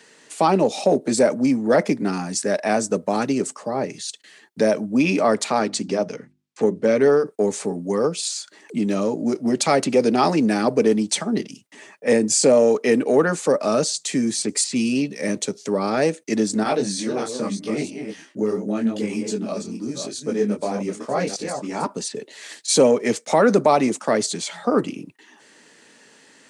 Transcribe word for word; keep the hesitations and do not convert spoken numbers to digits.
final hope is that we recognize that as the body of Christ, that we are tied together for better or for worse. You know, we're tied together not only now, but in eternity. And so in order for us to succeed and to thrive, it is not a zero-sum game where one gains and the other loses. But in the body of Christ, it's the opposite. So if part of the body of Christ is hurting,